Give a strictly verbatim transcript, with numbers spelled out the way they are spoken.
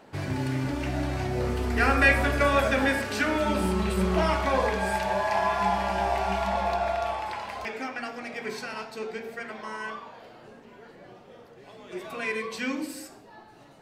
Y'all make some noise to Miss Jules Sparkles. Hey, coming, I want to give a shout out to a good friend of mine. He's played in Juice.